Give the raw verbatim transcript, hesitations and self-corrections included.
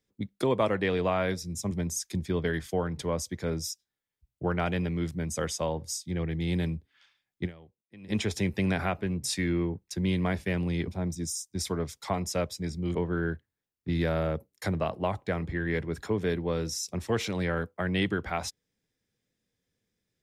we go about our daily lives, and some movements can feel very foreign to us because we're not in the movements ourselves. You know what I mean? And, you know, an interesting thing that happened to to me and my family, sometimes these these sort of concepts and these move over the uh, kind of that lockdown period with COVID was, unfortunately, our our neighbor passed.